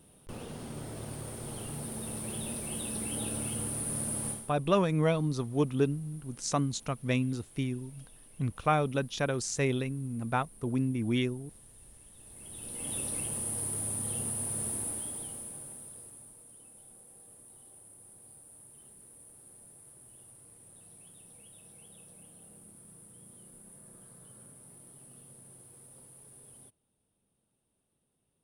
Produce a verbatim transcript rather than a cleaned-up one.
By blowing realms of woodland, with sun-struck veins of field, in cloud-led shadows sailing about the windy wheel.